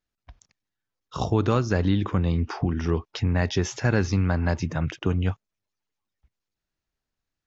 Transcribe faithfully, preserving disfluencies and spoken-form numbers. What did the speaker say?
خدا ذلیل کنه این پول رو که نجس تر از این من ندیدم تو دنیا.